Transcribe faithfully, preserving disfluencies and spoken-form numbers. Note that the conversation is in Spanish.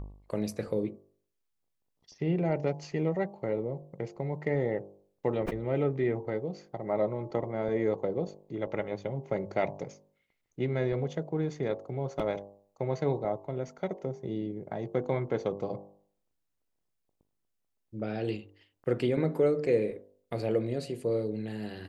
con este hobby. Sí, la verdad sí lo recuerdo. Es como que por lo mismo de los videojuegos, armaron un torneo de videojuegos y la premiación fue en cartas. Y me dio mucha curiosidad como saber cómo se jugaba con las cartas y ahí fue como empezó todo. Vale, porque yo me acuerdo que, o sea, lo mío sí fue una